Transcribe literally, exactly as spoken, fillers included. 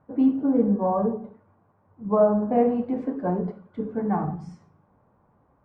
The people involved were very difficult to pronounce.